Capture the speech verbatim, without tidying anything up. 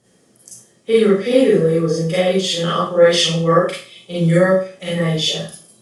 He repeatedly was engaged in operational work in Europe and Asia.